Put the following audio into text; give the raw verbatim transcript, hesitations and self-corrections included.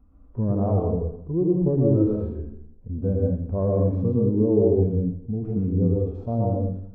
For an hour, the little party rested, and then Tarzan suddenly rose and, motioning the others to silence,